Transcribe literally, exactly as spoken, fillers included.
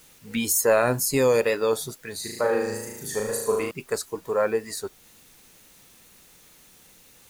Bizancio heredó sus principales instituciones políticas, culturales y sociales